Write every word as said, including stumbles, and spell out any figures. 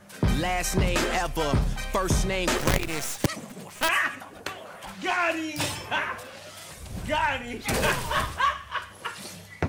Last name ever, first name greatest. Got him! Got him!